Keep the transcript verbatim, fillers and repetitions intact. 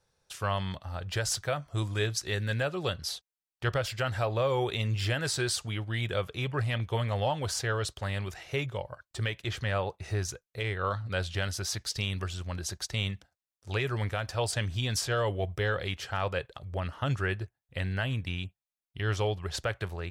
from uh, Jessica, who lives in the Netherlands. Dear Pastor John, hello. In Genesis, we read of Abraham going along with Sarah's plan with Hagar to make Ishmael his heir. That's Genesis sixteen, verses one to sixteen. Later, when God tells him he and Sarah will bear a child at one hundred and ninety years old, respectively,